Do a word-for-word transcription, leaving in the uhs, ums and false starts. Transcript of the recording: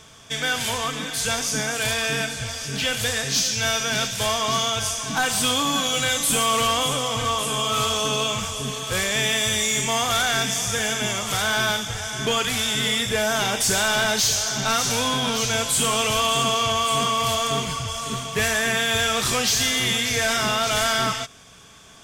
منتظره که بشنوه باز ازون تو رو. ای معذب من بریده آتش امون تو رو. دل خوشی